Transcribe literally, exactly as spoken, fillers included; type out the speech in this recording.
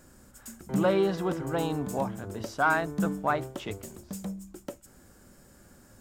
glazed with rainwater beside the white chickens.